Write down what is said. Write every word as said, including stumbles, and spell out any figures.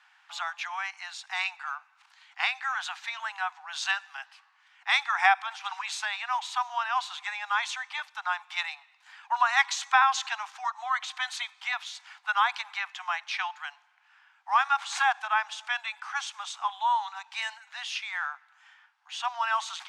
Our joy is anger. Anger is a feeling of resentment. Anger happens when we say, you know, someone else is getting a nicer gift than I'm getting. Or my ex-spouse can afford more expensive gifts than I can give to my children. Or I'm upset that I'm spending Christmas alone again this year. Or someone else is